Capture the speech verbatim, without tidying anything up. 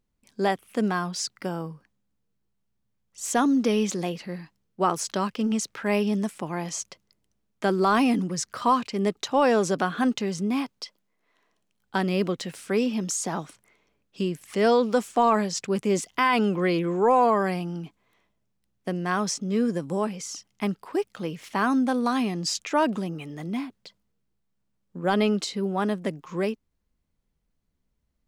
Let the mouse go. Some days later, while stalking his prey in the forest, the lion was caught in the toils of a hunter's net. Unable to free himself, he filled the forest with his angry roaring. The mouse knew the voice and quickly found the lion struggling in the net. Running to one of the great